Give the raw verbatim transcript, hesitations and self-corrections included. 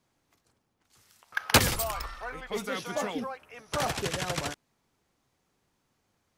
Friendly patrol. Fucking hell, man.